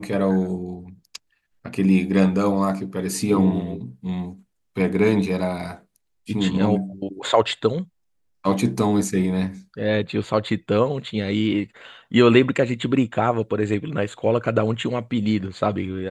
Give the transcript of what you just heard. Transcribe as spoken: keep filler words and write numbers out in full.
que era o aquele grandão lá que parecia O, um, um pé grande, era e tinha um tinha o, nome, o Saltitão, Altitão esse aí, né? é, tinha o Saltitão, tinha aí. E eu lembro que a gente brincava, por exemplo, na escola, cada um tinha um apelido, sabe?